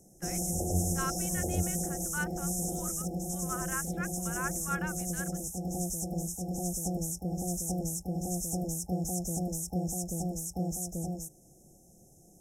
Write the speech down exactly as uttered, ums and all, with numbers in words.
तापी नदी में खसबा से पूर्व ओ महाराष्ट्रक मराठवाड़ा विदर्भ